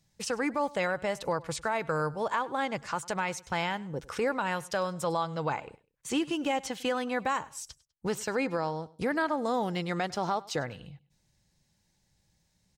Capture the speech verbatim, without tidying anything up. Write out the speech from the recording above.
Your Cerebral therapist or prescriber will outline a customized plan with clear milestones along the way, so you can get to feeling your best. With Cerebral, you're not alone in your mental health journey.